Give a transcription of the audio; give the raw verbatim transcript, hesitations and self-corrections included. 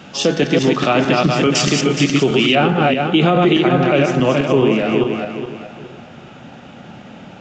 der Demokratischen Volksrepublik Korea, eher bekannt als Nordkorea.